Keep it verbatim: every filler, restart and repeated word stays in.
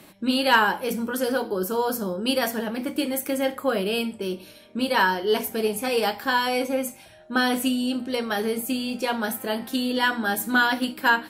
mira, es un proceso gozoso, mira, solamente tienes que ser coherente, mira, la experiencia de vida cada vez es más simple, más sencilla, más tranquila, más mágica,